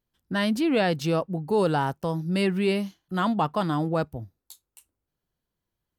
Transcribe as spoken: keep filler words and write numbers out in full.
Naịjirịa ji ọkpụ goolu atọ merie na mgbakọ na mwepụ.